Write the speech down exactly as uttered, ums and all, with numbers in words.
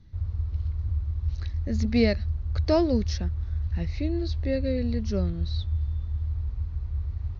сбер кто лучше афина сбера или джонас